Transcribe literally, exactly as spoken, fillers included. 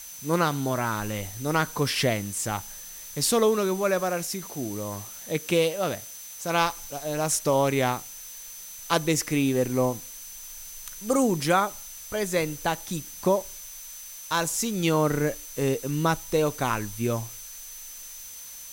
non ha morale, non ha coscienza, è solo uno che vuole pararsi il culo e che, vabbè, sarà la, la storia a descriverlo. Brugia presenta Chicco al signor eh, Matteo Calvio.